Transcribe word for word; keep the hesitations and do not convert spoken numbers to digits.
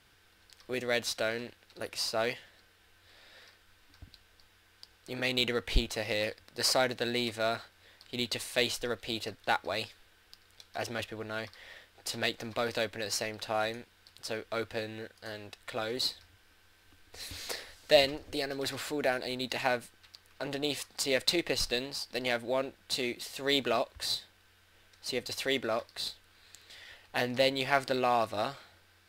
with redstone, like so. You may need a repeater here. The side of the lever, you need to face the repeater that way, as most people know, to make them both open at the same time. So open and close. Then the animals will fall down, and you need to have underneath, so you have two pistons, then you have one, two, three blocks. So you have the three blocks, and then you have the lava,